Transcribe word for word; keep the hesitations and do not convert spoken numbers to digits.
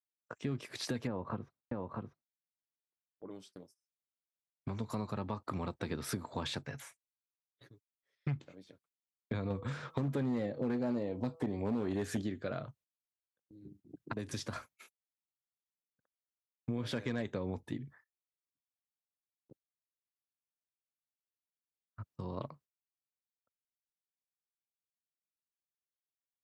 竹尾菊池だけはわかる。わかる。俺も知ってます。元カノからバッグもらったけどすぐ壊しちゃったやつ。ダメじゃん。あの、本当にね、俺がね、バッグに物を入れすぎるから、うん、破裂した。申し訳ないとは思っている。あとは、